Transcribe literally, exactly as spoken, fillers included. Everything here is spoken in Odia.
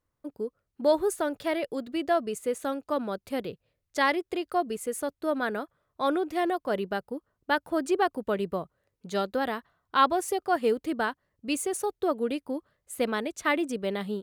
ବହୁ ସଂଖ୍ୟାରେ ଉଦ୍ଭିଦ ବିଶେଷଙ୍କ ମଧ୍ୟରେ ଚାରିତ୍ରିକ ବିଶେଷତ୍ୱମାନ ଅନୁଧ୍ୟାନ କରିବାକୁ ବା ଖୋଜିବାକୁ ପଡ଼ିବ, ଯଦ୍ୱାରା ଆବଶ୍ୟକ ହେଉଥିବା ବିଶେଷତ୍ୱଗୁଡ଼ିକୁ ସେମାନେ ଛାଡ଼ିଯିବେ ନାହିଁ ।